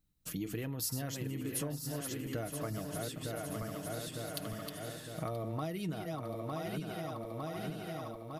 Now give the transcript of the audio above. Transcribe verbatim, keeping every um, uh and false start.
Ефремов с няшным лицом. Так, понятно. Так, понятно. А, Марина. Марина. Марина.